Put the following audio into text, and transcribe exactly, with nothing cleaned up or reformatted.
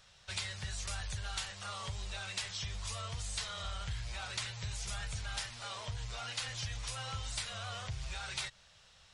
Get this right tonight, oh, gotta get you closer. Gotta get this right tonight, oh, gotta get you closer. Gotta get